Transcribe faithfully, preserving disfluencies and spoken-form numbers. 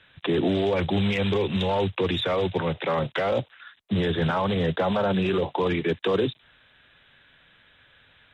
que hubo algún miembro no autorizado por nuestra bancada, ni de Senado, ni de Cámara, ni de los codirectores,